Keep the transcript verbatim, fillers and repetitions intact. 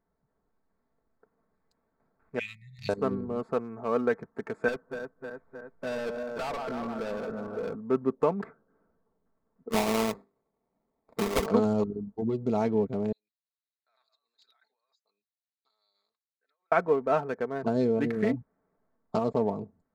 مثلا يعني مثلا هقول لك افتكاسات. آه، تعرف ال- ال- البيض بالتمر. آه فاكره. أنا وبيت بالعجوة كمان. العجوه بيبقى احلى كمان. أيوه ليك فيه. أيوه. أه طبعا.